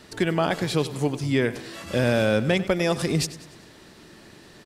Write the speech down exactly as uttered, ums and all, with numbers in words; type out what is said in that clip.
kunnen maken, zoals bijvoorbeeld hier uh, mengpaneel geïnstalleerd.